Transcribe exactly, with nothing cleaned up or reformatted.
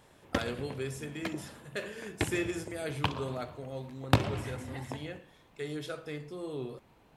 Aí eu vou ver se eles, se eles me ajudam lá com alguma negociaçãozinha, que aí eu já tento